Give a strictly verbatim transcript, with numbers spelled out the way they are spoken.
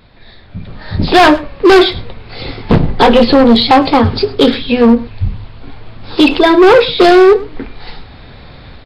So, motion. I just want to shout out if you see slow motion.